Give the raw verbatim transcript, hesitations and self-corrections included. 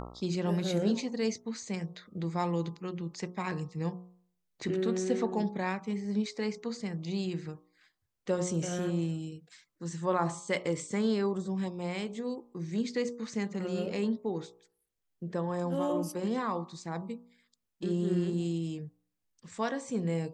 que geralmente Aham. vinte e três por cento do valor do produto você paga, entendeu? Tipo, tudo que você for Hum. comprar tem esses vinte e três por cento de I V A. Então, assim, Ah, se você for lá, ce- é cem euros um remédio, vinte e três por cento ali é aham. imposto. Então, é um valor Nossa. bem alto, sabe? Uhum. E fora assim, né?